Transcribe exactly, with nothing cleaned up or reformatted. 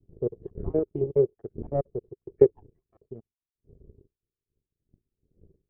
no tiene descargada por su propia configuración.